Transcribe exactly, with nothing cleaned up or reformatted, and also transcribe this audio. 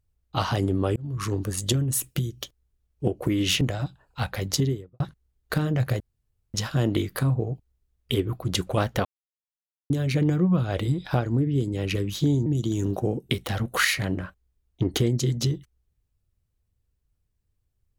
ahanyuma y'omujumbuzi John Speke okwijunda akagireeba kandi akagihandiikaho ebikugikwataho. Enyanja Narubaare harimu ebyenyanja by'emiringo etarikushushana nk'engyegye